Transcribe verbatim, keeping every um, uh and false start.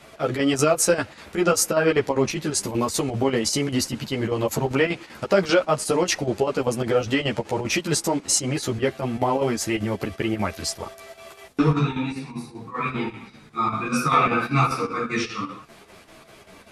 организация предоставили поручительство на сумму более семидесяти пяти миллионов рублей, а также отсрочку уплаты вознаграждения по поручительствам семи субъектам малого и среднего предпринимательства. Органам местного управления предоставлена финансовая поддержка